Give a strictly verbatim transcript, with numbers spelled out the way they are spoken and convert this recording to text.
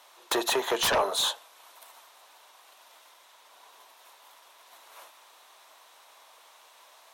They take a chance.